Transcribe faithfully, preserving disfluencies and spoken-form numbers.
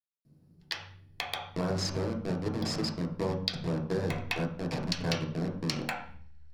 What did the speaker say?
Last night my little sister bumped my bed. I think she's having a nightmare.